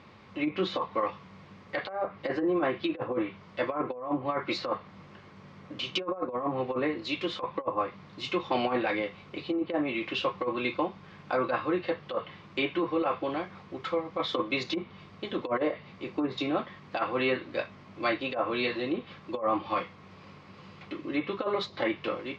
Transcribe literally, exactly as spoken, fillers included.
ঋতুচক্ৰ এটা এজনী মাইকী গাহৰি এবাৰ গৰম হোৱাৰ পিছত দ্বিতীয়বাৰ গৰম হ'বলৈ যিটো চক্ৰ হয় যিটো সময় লাগে এইখিনিকে আমি ঋতুচক্ৰ বুলি কওঁ আৰু গাহৰি ক্ষেত্ৰত এইটো হ'ল আপোনাৰ ওঠৰৰ পৰা চৌব্বিছ দিন কিন্তু গড়ে একৈছ দিনত গাহৰি মাইকী গাহৰি এজনী গৰম হয় ঋতুকালৰ স্থায়িত্ব